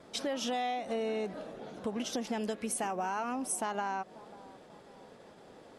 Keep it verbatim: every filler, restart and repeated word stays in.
Myślę, że y, publiczność nam dopisała, sala